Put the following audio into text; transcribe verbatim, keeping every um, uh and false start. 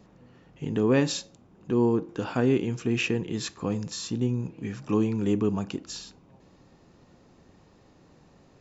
in the west though the higher inflation is coinciding with glowing labour markets